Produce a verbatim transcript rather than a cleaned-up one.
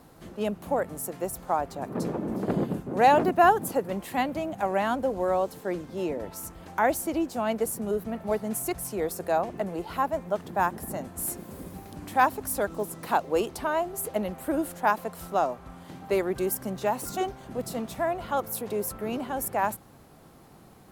the importance of this project. Roundabouts have been trending around the world for years. Our city joined this movement more than six years ago, and we haven't looked back since. Traffic circles cut wait times and improve traffic flow. They reduce congestion, which in turn helps reduce greenhouse gas